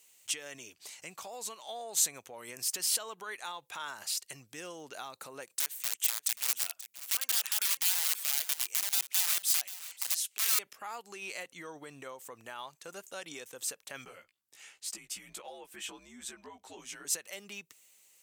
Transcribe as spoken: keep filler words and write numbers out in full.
journey and calls on all Singaporeans to celebrate our past and build our collective future together. Find out how to redeem your flag on the N D P website and display it proudly at your window from now to the thirtieth of September. Stay tuned to all official news and road closures at N D P.